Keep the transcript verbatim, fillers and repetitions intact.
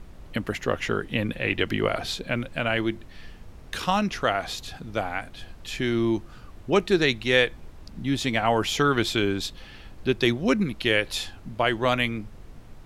infrastructure in A W S. And, and I would contrast that to what do they get using our services that they wouldn't get by running